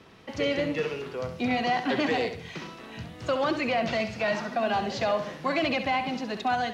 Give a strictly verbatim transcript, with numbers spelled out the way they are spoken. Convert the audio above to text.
David, get him in the door. You hear that? They're big. So once again, thanks guys for coming on the show. We're going to get back into the Twilight